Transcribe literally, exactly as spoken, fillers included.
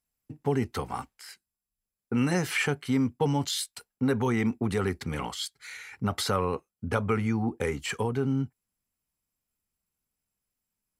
politovat. Ne však jim pomoct nebo jim udělit milost, napsal W H Auden